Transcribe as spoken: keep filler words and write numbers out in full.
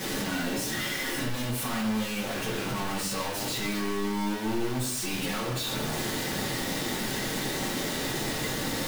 Nice. And then finally, I took it upon myself to seek out